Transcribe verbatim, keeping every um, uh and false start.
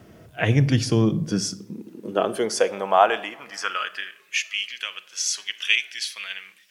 eigentlich so das, unter Anführungszeichen, normale Leben dieser Leute spiegelt, aber das so geprägt ist von einem